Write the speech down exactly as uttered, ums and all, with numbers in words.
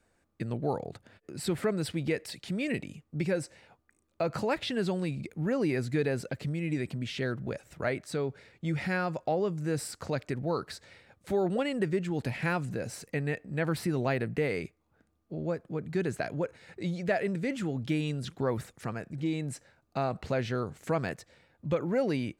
in the world. So from this, we get community, because a collection is only really as good as a community that can be shared with, right? So you have all of this collected works. For one individual to have this and it never see the light of day, what what good is that? What that individual gains growth from it, gains uh, pleasure from it. But really,